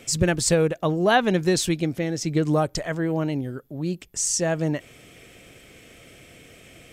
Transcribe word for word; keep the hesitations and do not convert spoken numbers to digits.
This has been episode eleven of This Week in Fantasy. Good luck to everyone in your week seven